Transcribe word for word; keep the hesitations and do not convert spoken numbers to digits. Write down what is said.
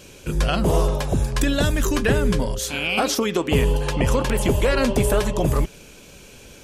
¿verdad? Te la mejoramos. ¿Eh? Has oído bien. Mejor precio garantizado y compromiso.